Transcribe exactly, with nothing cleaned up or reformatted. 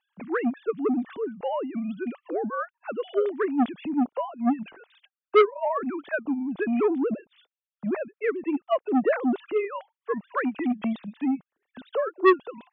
The race of limited volumes and former has a whole range of human thought and interest. There are no taboos and no limits. You have everything up and down the scale, from frank indecency to stark wisdom.